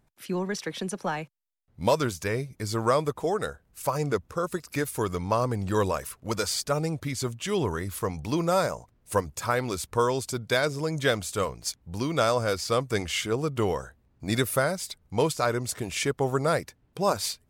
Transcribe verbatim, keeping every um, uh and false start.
Fuel restrictions apply. Mother's Day is around the corner. Find the perfect gift for the mom in your life with a stunning piece of jewelry from Blue Nile. From timeless pearls to dazzling gemstones, Blue Nile has something she'll adore. Need it fast? Most items can ship overnight. Plus,